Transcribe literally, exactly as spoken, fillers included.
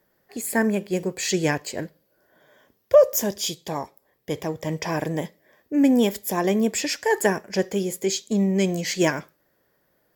taki sam jak jego przyjaciel. Po co ci to? Pytał ten czarny. Mnie wcale nie przeszkadza, że ty jesteś inny niż ja.